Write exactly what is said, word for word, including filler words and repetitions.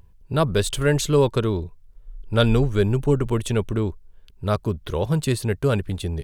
నా బెస్ట్ ఫ్రెండ్స్లో ఒకరు నన్ను వెన్నుపోటు పొడిచినప్పుడు నాకు ద్రోహం చేసినట్టు అనిపించింది.